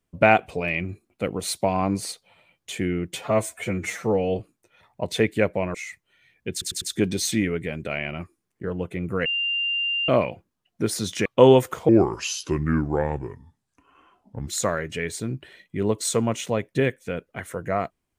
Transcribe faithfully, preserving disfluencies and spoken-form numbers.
bat plane that responds to tough control. I'll take you up on a... It's, it's good to see you again, Diana. You're looking great. Oh, this is Jason. Oh, of course, the new Robin. I'm sorry, Jason. You look so much like Dick that I forgot.